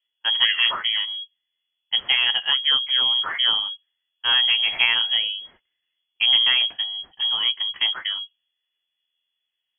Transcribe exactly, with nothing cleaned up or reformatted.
That's what it is. And now I know you're real. I think it's healthy. It's a nice and a way competitive.